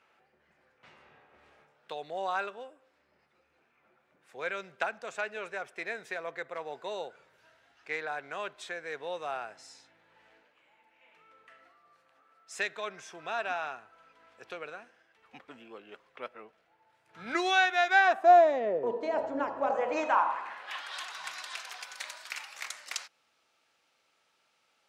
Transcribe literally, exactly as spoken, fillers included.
¿Tomó algo? ¿Fueron tantos años de abstinencia lo que provocó que la noche de bodas se consumara? ¿Esto es verdad? Como digo yo, claro. ¡Nueve veces! Usted hace una cuadrerida.